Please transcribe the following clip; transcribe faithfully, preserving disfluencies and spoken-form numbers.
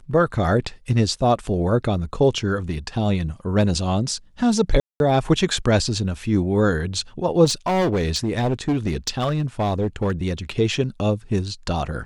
Burckhardt, in his thoughtful work on the culture of the Italian Renaissance, has a paragraph which expresses in a few words what was always the attitude of the Italian father toward the education of his daughter.